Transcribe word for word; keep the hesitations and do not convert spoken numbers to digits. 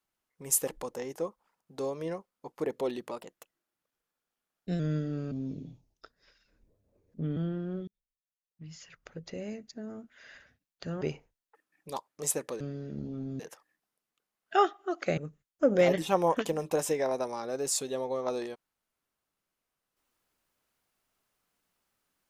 mister Potato, Domino oppure Polly Pocket? Mm, mm, mister Potato. Dove? No, mister Mm, Potato. Ah, ok, va Eh, bene. diciamo che non te la sei cavata male, adesso vediamo come vado io.